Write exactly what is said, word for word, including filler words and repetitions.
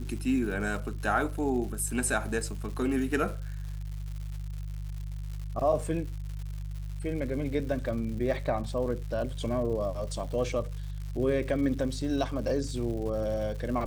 كتير، انا كنت عارفه بس ناسي احداثه، فكرني بيه كده. اه فيلم فيلم جميل جدا، كان بيحكي عن ثورة ألف وتسعمية وتسعتاشر، وكان من تمثيل أحمد عز وكريم